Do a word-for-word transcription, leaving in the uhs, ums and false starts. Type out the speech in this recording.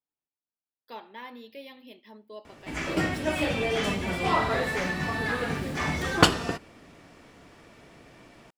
ก่อนหน้านี้ก็ยังเห็นทำตัวปกติ